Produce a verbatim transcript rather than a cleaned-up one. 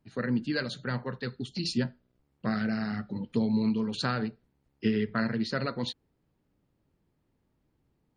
y fue remitida a la Suprema Corte de Justicia para, como todo mundo lo sabe, eh, para revisar la constitución